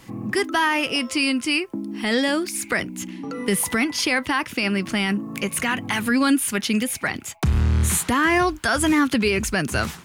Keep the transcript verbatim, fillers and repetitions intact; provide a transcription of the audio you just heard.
Goodbye, A T and T. Hello, Sprint. The Sprint Share Pack family plan. It's got everyone switching to Sprint. Style doesn't have to be expensive.